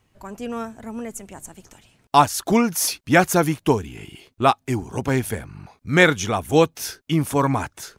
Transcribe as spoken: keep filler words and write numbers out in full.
Continuă, rămâneți în Piața Victoriei. Asculți Piața Victoriei la Europa F M. Mergi la vot informat.